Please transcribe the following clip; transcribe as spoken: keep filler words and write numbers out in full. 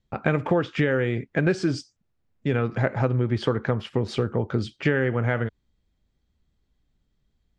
And of course, Jerry, and this is, you know, how the movie sort of comes full circle, because Jerry, when having